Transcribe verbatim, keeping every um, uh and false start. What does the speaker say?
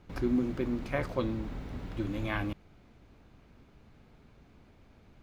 คือมึงเป็นแค่คนอยู่ในงาน